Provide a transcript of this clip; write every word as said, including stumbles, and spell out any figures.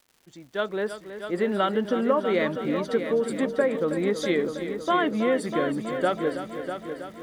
Douglas is in London to lobby M Ps to force a debate on the issue. Five years ago, Mister Douglas